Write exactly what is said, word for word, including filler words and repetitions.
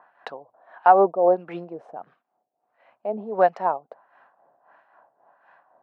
I will go and bring you some." And he went out.